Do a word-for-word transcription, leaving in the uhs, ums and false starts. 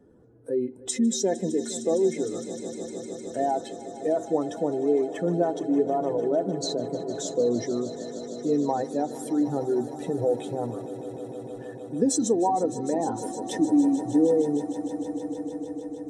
A two-second exposure at F one twenty-eight turns out to be about an eleven-second exposure in my F three hundred pinhole camera. This is a lot of math to be doing